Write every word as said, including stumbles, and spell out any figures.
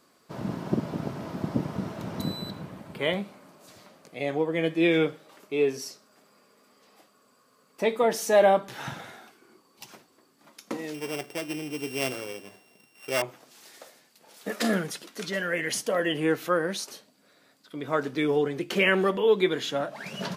Okay, and what we're going to do is take our setup and we're going to plug it into the generator. So, let's get the generator started here first. It's going to be hard to do holding the camera, but we'll give it a shot.